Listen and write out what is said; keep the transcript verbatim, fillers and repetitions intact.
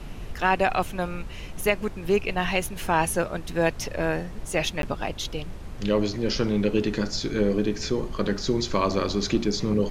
gerade auf einem sehr guten Weg in einer heißen Phase und wird äh, sehr schnell bereitstehen. Ja, wir sind ja schon in der Redaktion, äh, Redaktionsphase, also es geht jetzt nur noch